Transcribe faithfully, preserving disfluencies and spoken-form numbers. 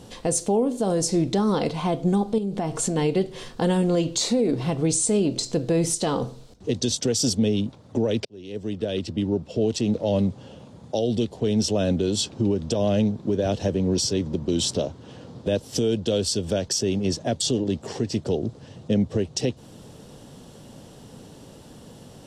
as four of those who died had not been vaccinated and only two had received the booster. It distresses me greatly every day to be reporting on older Queenslanders who are dying without having received the booster. That third dose of vaccine is absolutely critical in protecting